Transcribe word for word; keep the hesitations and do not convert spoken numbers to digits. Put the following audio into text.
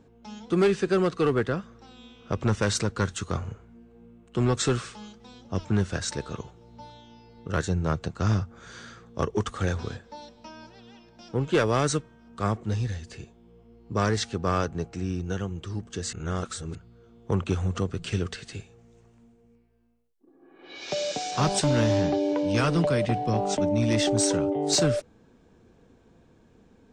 तुम मेरी फिक्र मत करो बेटा, अपना फैसला कर चुका हूं, तुम लोग सिर्फ अपने फैसले करो, राजेंद्र नाथ ने कहा और उठ खड़े हुए। उनकी आवाज अब कांप नहीं रही थी। बारिश के बाद निकली नरम धूप जैसी नाक जमीन उनके होंठों पे खिल उठी थी। आप सुन रहे हैं यादों का edit box with Nilesh Mishra, सिर्फ